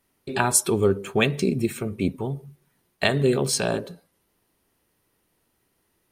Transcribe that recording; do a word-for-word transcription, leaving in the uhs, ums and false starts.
asked over twenty different people, and they all said